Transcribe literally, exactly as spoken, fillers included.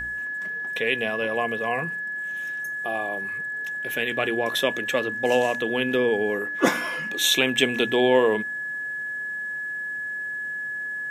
Okay, now the alarm is armed. Um, if anybody walks up and tries to blow out the window or Slim Jim the door or